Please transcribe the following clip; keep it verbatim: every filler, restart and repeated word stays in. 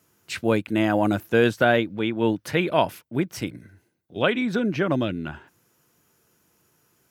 Each week now on a Thursday, we will tee off with Tim. Ladies and gentlemen,